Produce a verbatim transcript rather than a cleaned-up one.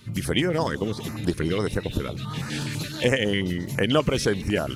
diferido no, ¿cómo se? Diferido lo decía Cospedal. En, en no presencial.